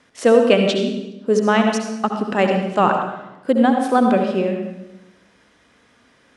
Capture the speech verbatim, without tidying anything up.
So Genji, whose mind was occupied in thought, could not slumber here.